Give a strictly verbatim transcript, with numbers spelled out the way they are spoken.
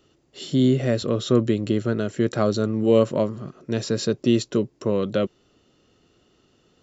he has also been given A few thousand worth of necessities to prod the